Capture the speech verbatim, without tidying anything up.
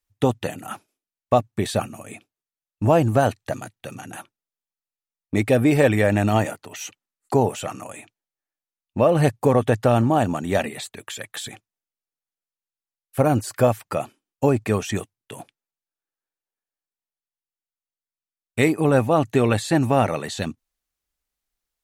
Totena, pappi sanoi, vain välttämättömänä. Mikä viheliäinen ajatus, K sanoi. Valhe korotetaan maailmanjärjestykseksi. Franz Kafka, oikeusjuttu. Ei ole valtiolle sen vaarallisen